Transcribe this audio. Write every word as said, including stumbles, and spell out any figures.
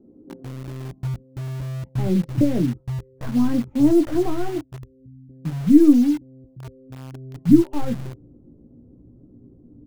Hey, Tim. Come on, Tim, come on. You, you are